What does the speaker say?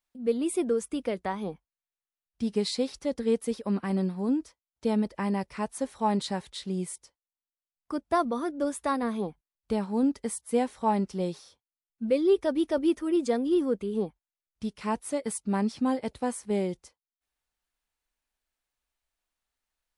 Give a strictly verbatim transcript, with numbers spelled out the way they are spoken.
बिल्ली से दोस्ती करता है। Die Geschichte dreht sich um einen Hund, der mit einer Katze Freundschaft schließt. कुत्ता बहुत दोस्ताना है। Der Hund ist sehr freundlich. बिल्ली कभी-कभी थोड़ी जंगली होती है। Die Katze ist manchmal etwas wild.